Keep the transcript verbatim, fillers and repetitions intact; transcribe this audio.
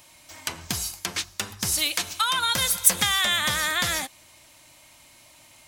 See, all of this time